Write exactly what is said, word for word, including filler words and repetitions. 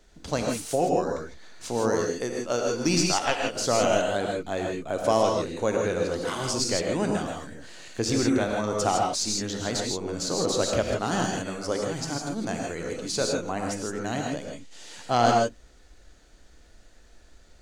playing forward for at, at least. I, so I, I, I followed you quite a bit. I was like, how's this guy doing down here? Because he would have been one of the top seniors in high school in Minnesota. So I kept an eye on him, and I was like, oh, he's not doing that great. Like you said, that minus thirty-nine thing. Uh,